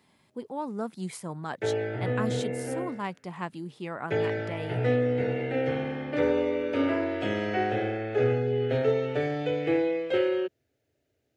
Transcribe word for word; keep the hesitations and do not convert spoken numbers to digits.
We all love you so much, and I should so like to have you here on that day.